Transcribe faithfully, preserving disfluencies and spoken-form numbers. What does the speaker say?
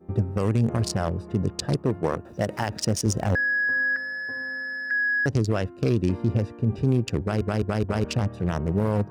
devoting ourselves to the type of work that accesses our. With his wife Katie, he has continued to write, write, write, write shops around the world,